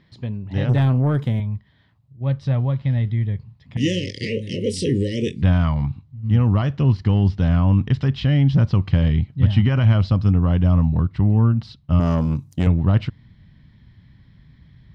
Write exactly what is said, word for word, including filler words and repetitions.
It's been head yeah. down working. What uh, what can they do to? to yeah, I, I would say write it down. Mm-hmm. You know, write those goals down. If they change, that's okay. Yeah. But you got to have something to write down and work towards. Um, you know, write your